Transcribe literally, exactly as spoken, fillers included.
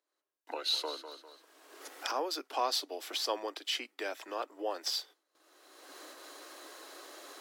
My son. How is it possible for someone to cheat death not once,